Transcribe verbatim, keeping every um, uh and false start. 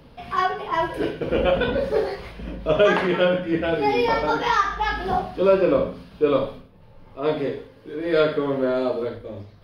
Out out चलो चलो चलो आंखें तेरी आंखों में मैं हाथ रखता हूँ।